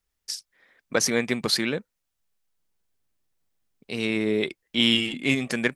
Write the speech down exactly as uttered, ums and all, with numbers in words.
Básicamente imposible. Eh, y, y entender